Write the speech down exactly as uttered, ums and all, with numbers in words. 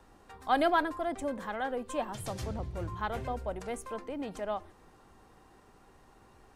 अन्य मानकर जो धारणा रही संपूर्ण भूल। भारत परिवेश प्रति निजर